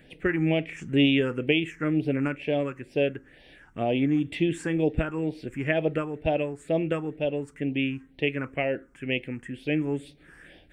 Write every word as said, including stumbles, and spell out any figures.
It's pretty much the uh, the bass drums in a nutshell. Like I said, uh, you need two single pedals. If you have a double pedal, some double pedals can be taken apart to make them two singles.